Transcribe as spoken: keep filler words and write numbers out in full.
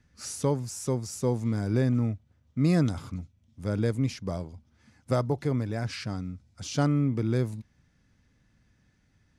סוב סוב סוב מעלינו, מי אנחנו? והלב נשבר, והבוקר מלא עשן, עשן בלב